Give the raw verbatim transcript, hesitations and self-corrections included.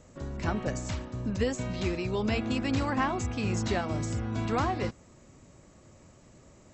Compass. This beauty will make even your house keys jealous. Drive it.